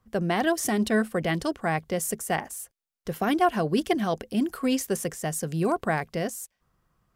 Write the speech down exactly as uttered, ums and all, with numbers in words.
the Meadow Center for Dental Practice Success. To find out how we can help increase the success of your practice,